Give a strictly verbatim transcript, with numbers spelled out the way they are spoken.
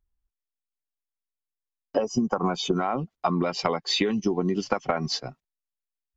És internacional amb les seleccions juvenils de França.